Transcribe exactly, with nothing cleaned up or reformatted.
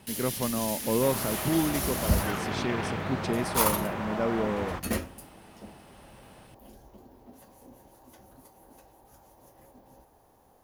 micrófono o dos al público para que se lleve, se escuche eso en, la, en el audio.